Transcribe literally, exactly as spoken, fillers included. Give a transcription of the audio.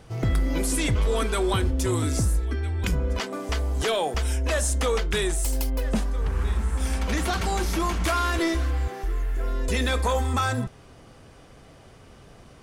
Msip on the one twos. Yo, let's do this. Nisa kushukani Dine command